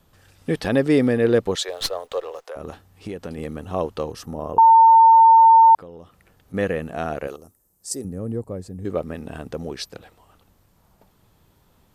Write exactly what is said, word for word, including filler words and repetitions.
Nyt hänen viimeinen leposiansa on todella täällä Hietaniemen hautausmaalla meren äärellä. Sinne on jokaisen hyvä mennä häntä muistelemaan.